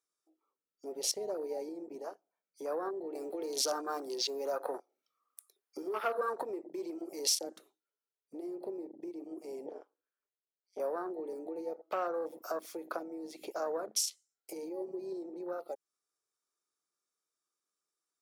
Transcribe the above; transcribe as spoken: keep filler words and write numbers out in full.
Mu biseera we yayimbira, yawangula engule ez'amaanyi eziwerako. Mu mwaka gwa nkumi bbiri mu esatu n'enkumi bbiri mu ena yawangula engule ya Pearl of Africa Music Awards ey'omuyimbi wa